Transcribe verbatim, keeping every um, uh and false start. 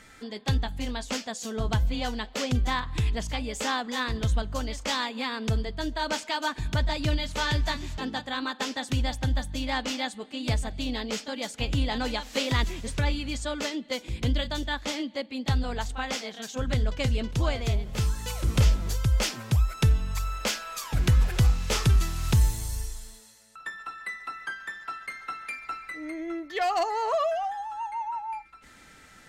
De tanta firma suelta solo vacía una cuenta. Las calles hablan, los balcones callan. Donde tanta vascaba, batallones faltan. Tanta trama, tantas vidas, tantas tiraviras. Boquillas atinan, historias que hilan o ya filan. Spray disolvente, entre tanta gente. Pintando las paredes, resuelven lo que bien pueden. Yo